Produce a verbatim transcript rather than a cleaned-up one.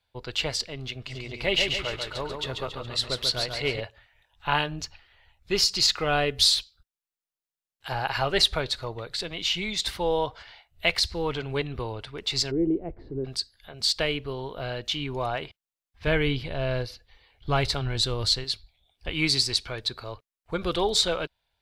or the Chess Engine Communication Protocol, which I've got on this website here, and this describes uh, how this protocol works, and it's used for Xboard and Winboard, which is a really excellent and stable uh, G U I, very uh, light on resources, that uses this protocol. Winboard also